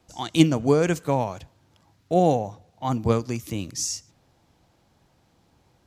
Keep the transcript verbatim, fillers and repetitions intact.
in the Word of God or on worldly things.